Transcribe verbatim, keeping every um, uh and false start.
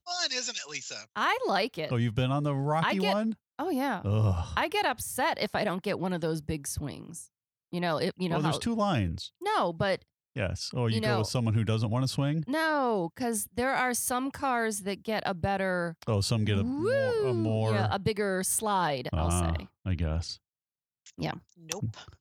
fun, isn't it, Lisa? I like it. Oh, you've been on the rocky get, one? Oh, yeah. Ugh. I get upset if I don't get one of those big swings. You know, it, you know. Well, how, there's two lines. No, but. Yes. Oh, you, you go know, with someone who doesn't want to swing? No, because there are some cars that get a better. Oh, some get a woo, more, a more. Yeah, a bigger slide, I'll uh, say. I guess. Yeah. Nope.